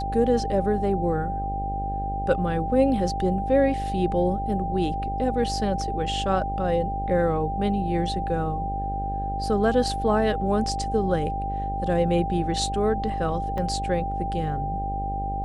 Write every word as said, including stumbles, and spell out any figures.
good as ever they were, but my wing has been very feeble and weak ever since it was shot by an arrow many years ago. So let us fly at once to the lake, that I may be restored to health and strength again."